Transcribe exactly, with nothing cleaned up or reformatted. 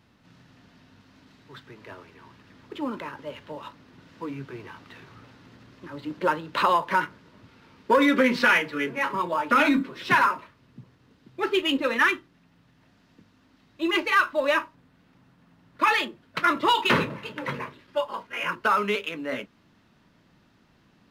What's been going on? What do you want to go out there for? What you been up to? Nosy bloody Parker. What you been saying to him? Get out my way. Don't you push. Shut up. What's he been doing, eh? He messed it up for you? Colin, I'm talking to you. Get your bloody foot off there. Don't hit him then.